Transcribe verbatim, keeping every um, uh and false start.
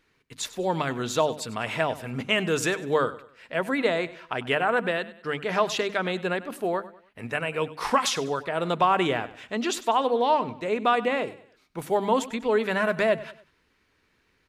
It's for my results and my health, and man, does it work. Every day, I get out of bed, drink a health shake I made the night before, and then I go crush a workout in the Body app and just follow along day by day. Before most people are even out of bed,